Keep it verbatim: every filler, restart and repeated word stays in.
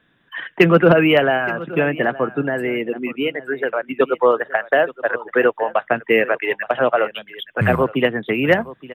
Tengo todavía la, Tengo todavía la, la fortuna de dormir bien, entonces el ratito que puedo descansar me recupero con bastante rapidez. Me pasa lo que a los niños, recargo pilas enseguida